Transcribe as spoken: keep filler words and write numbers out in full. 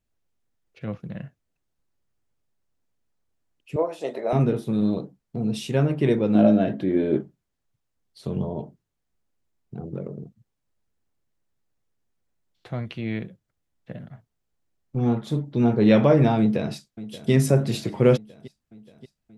恐怖ね。恐怖心ってか、なんだろう、その、なんだ知らなければならないという、その、なんだろうな。探求みたいな。まあ、ちょっとなんかやばいな、みたいな。危険察知して、これは